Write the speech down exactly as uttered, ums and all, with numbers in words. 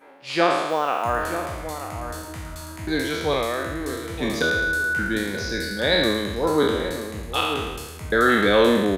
just want to argue. Just want to argue. Either just want to argue or just want to for being a six man or with uh, very valuable